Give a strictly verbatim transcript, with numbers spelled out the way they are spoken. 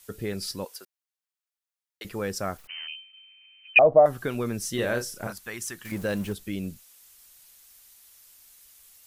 European slot to take away South. South African women's C S has basically then just been